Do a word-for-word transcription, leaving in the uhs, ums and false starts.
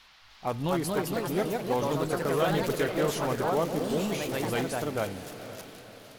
Одной из таких мер должно быть оказание потерпевшему адекватной помощи за их страдания.